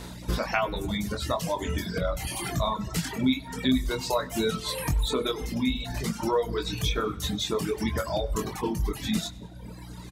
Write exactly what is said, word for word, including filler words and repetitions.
to Halloween. That's not why we do that. Um, we do events like this so that we can grow as a church and so that we can offer the hope of Jesus.